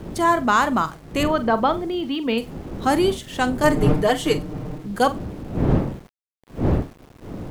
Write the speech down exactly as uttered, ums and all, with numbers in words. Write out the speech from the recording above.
હજાર બારમાં તેઓ દબંગની રીમેક હરીશ શંકર દિગ્દર્શિત ગબ